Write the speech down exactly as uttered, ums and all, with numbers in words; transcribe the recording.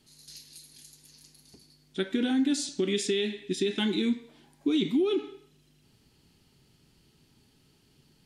Is that good, Angus? What do you say? Do you say thank you? Where are you going?